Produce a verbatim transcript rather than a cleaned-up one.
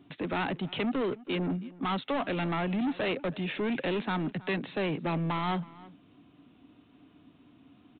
det var, at de kæmpede en meget stor eller en meget lille sag, og de følte alle sammen, at den sag var meget